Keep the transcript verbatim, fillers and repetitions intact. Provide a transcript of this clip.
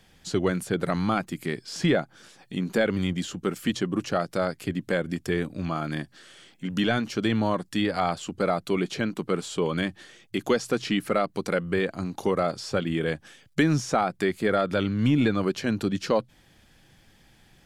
conseguenze drammatiche sia in termini di superficie bruciata che di perdite umane. Il bilancio dei morti ha superato le cento persone e questa cifra potrebbe ancora salire. Pensate che era dal millenovecentodiciotto